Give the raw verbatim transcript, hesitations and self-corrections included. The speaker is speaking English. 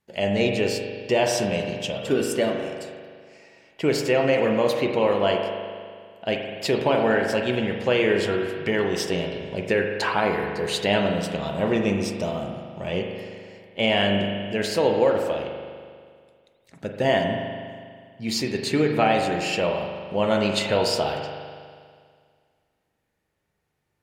and they just decimate each other. To a stalemate. To a stalemate where most people are like, like to a point where it's like even your players are barely standing. Like they're tired, their stamina's gone, everything's done, right? And there's still a war to fight. But then you see the two advisors show up, one on each hillside.